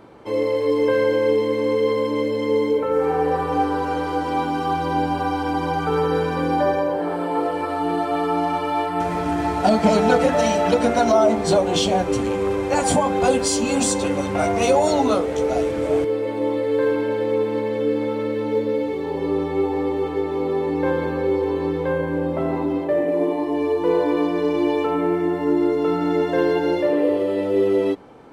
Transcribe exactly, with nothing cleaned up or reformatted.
Okay, look at the look at the lines on the shanty. That's what boats used to look like. They all looked like that.